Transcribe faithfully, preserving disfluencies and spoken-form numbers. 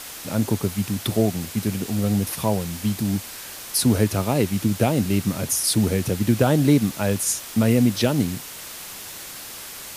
angucke, wie du Drogen, wie du den Umgang mit Frauen, wie du Zuhälterei, wie du dein Leben als Zuhälter, wie du dein Leben als Miami Gianni